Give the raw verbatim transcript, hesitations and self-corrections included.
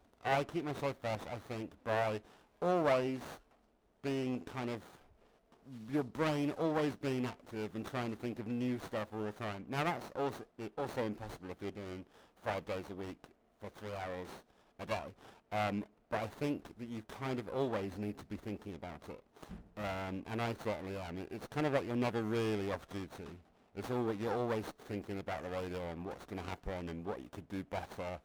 I keep myself fresh, I think, by always being kind of, your brain always being active and trying to think of new stuff all the time. Now that's also also impossible if you're doing five days a week for three hours a day. Um, but I think that you kind of always need to be thinking about it. Um, and I certainly am. It's kind of like you're never really off duty. It's all, you're always thinking about the radio and what's going to happen and what you could do better.